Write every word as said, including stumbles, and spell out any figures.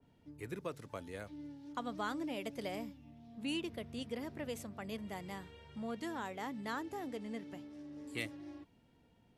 எதிர்பார்த்திருப்பா இல்லையா? அவன் வாங்கின இடத்துல வீடு கட்டி கிரகப்பிரவேசம் பண்ணிருந்தானா மொத ஆளா நான் தான் அங்க நின்னுருப்பேன். ஏன்